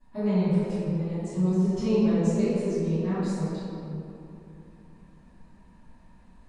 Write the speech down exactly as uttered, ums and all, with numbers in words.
I went in for three minutes and was detained by mistakes as being absent.